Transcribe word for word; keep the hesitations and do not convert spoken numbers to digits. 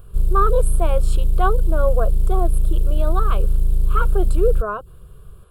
Mama says she don't know what does keep me alive. Half a dewdrop